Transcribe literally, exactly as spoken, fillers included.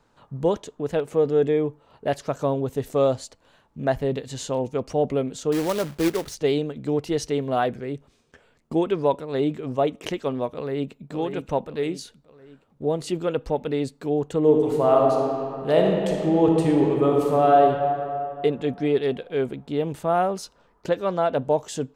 But without further ado, let's crack on with the first method to solve your problem. So you want to boot up Steam, go to your Steam library, go to Rocket League, right click on Rocket League, go to properties. Once you've gone to properties, go to local files, then to go to verify integrated over game files. Click on that, a box should